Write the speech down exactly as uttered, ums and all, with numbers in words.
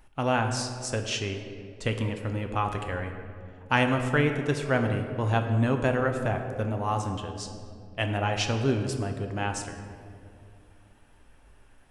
"Alas," said she, taking it from the apothecary, "I am afraid that this remedy will have no better effect than the lozenges, and that I shall lose my good master."